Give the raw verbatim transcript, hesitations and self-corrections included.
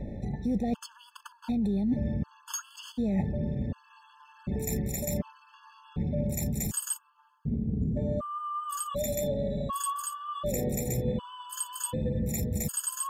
You'd like to read the compendium? Here.